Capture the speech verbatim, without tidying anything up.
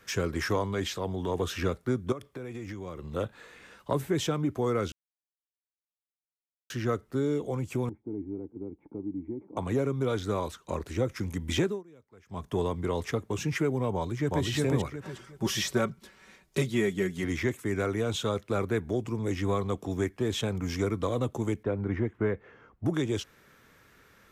yükseldi. Şu anda İstanbul'da hava sıcaklığı dört derece civarında. Hafif esen bir Poyraz sıcaklığı on iki on üç derecelere kadar çıkabilecek. Ama yarın biraz daha artacak. Çünkü bize doğru yaklaşmakta olan bir alçak basınç ve buna bağlı cephe sistemi var. Bu sistem Ege'ye gelecek ve ilerleyen saatlerde Bodrum ve civarında kuvvetli esen rüzgarı daha da kuvvetlendirecek ve bu gece